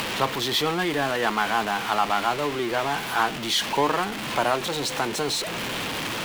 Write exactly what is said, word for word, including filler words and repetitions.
La posició enlairada i amagada a la vegada obligava a discórrer per altres estances